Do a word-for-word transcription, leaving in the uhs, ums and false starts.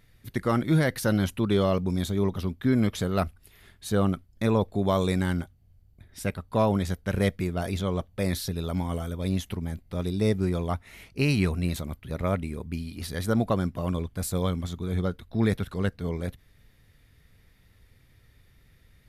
Tika on yhdeksännen studioalbuminsa julkaisun kynnyksellä. Se on elokuvallinen, sekä kaunis että repivä, isolla pensselillä maalaileva instrumentaalilevy, jolla ei ole niin sanottuja radiobiisejä. Sitä mukavampaa on ollut tässä ohjelmassa, kuten hyvät kuulijat, jotka olette olleet